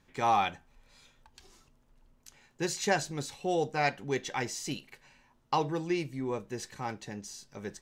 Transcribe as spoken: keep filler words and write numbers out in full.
God. This chest must hold that which I seek. I'll relieve you of this contents of its